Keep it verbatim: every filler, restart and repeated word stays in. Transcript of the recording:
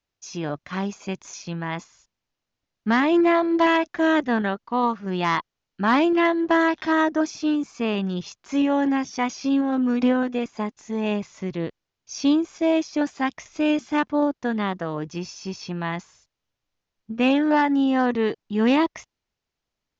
値を解説します。マイナンバーカードの交付やマイナンバーカード申請に必要な写真を無料で撮影する申請書作成サポートなどを実施します。電話による予約